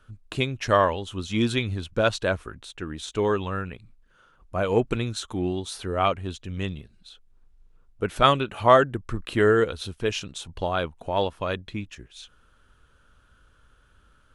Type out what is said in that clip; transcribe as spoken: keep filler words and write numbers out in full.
King Charles was using his best efforts to restore learning by opening schools throughout his dominions, but found it hard to procure a sufficient supply of qualified teachers.